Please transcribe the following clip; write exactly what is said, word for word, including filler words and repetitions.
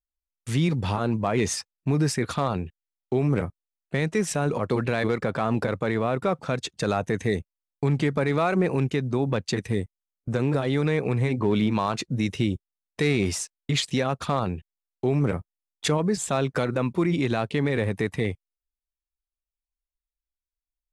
वीर भान बाईस, मुदसिर खान, उम्र पैंतीस साल, ऑटो ड्राइवर का काम कर परिवार का खर्च चलाते थे। उनके परिवार में उनके दो बच्चे थे। दंगाइयों ने उन्हें गोली मार दी थी। तेईस, इश्तियाक खान, उम्र चौबीस साल, करदमपुरी इलाके में रहते थे।